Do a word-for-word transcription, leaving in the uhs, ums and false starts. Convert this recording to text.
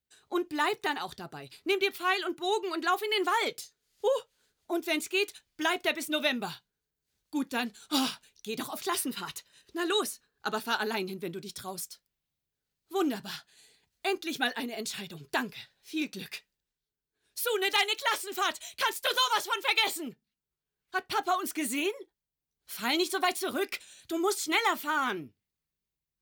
Und bleib dann auch dabei. Nimm dir Pfeil und Bogen und lauf in den Wald. Oh, und wenn's geht, bleib da bis November. Gut, dann, oh, geh doch auf Klassenfahrt. Na los, aber fahr allein hin, wenn du dich traust. Wunderbar. Endlich mal eine Entscheidung. Danke. Viel Glück. Sune, deine Klassenfahrt! Kannst du sowas von vergessen? Hat Papa uns gesehen? Fall nicht so weit zurück. Du musst schneller fahren.